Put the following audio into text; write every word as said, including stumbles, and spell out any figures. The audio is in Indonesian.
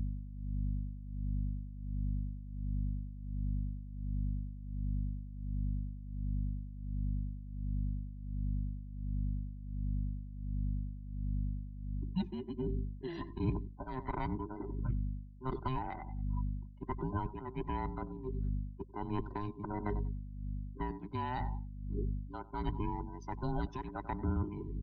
Satu cari makan dulu,